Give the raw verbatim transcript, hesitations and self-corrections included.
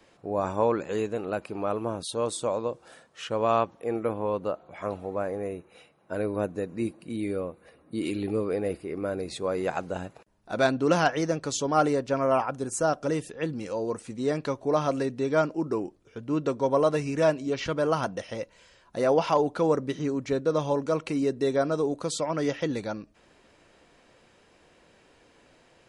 waa hawl ciidan laakiin maalmaha soo socdo shabaab indhahooda waxaan hubaa inay anigu hadda dhiig iyo iyo ilimoba inay ka imaanayso ay caddahay abaanduulaha ciidanka Soomaaliya General Cabdirasaaq Khaliif Cilmi oo warfidiyeenka kula hadlay deegaan u dhow xuduudda gobolada Hiiraan iyo Shabeellaha Dhexe ayaa waxa uu ka warbixiyay ujeedada howlgalka iyo deegaanada uu ka soconayo xilligan